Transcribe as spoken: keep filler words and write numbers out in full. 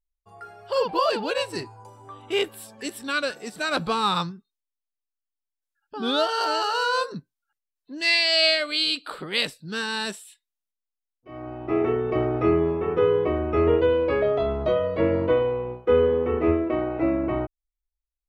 Oh boy, what is it? It's it's not a it's not a bomb. Mom! Merry Christmas!